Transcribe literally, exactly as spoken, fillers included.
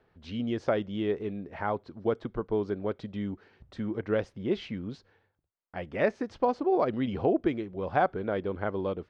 genius idea in how to, what to propose and what to do to address the issues, I guess it's possible. I'm really hoping it will happen. I don't have a lot of